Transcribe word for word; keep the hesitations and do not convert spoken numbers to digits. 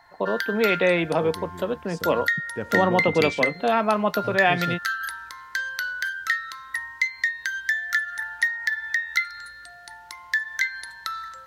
করো, তুমি এটা এইভাবে করতে হবে, তুমি করো, তোমার মতো করে করো। তো আমার মতো করে আমি